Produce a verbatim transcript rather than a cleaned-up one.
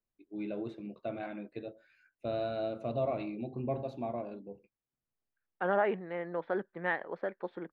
ويلوثوا المجتمع يعني وكده. ف... فده رأيي، ممكن برضه اسمع رأيك برضه. انا رايي ان إن وسائل الاجتماع وسائل التواصل